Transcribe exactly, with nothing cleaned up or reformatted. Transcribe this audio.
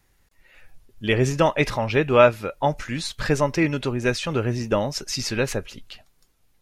Les résidents étrangers doivent en plus présenter une autorisation de résidence si cela s'applique.